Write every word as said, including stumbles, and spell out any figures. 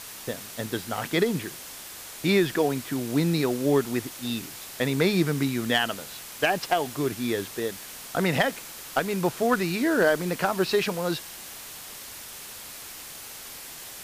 him and does not get injured, he is going to win the award with ease. And he may even be unanimous. That's how good he has been. I mean, heck, I mean, before the year, I mean, the conversation was,